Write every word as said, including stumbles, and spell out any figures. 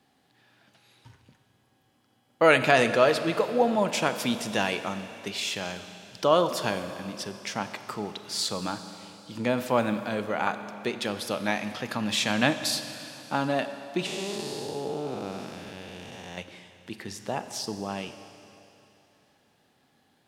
Alright, okay then guys, we've got one more track for you today on this show. Dial Tone, and it's a track called Summer. You can go and find them over at bitjobs dot net and click on the show notes. And uh, be sure, because that's the way